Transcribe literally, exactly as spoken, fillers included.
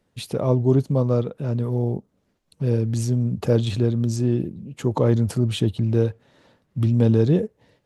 İşte algoritmalar yani o e, bizim tercihlerimizi çok ayrıntılı bir şekilde bilmeleri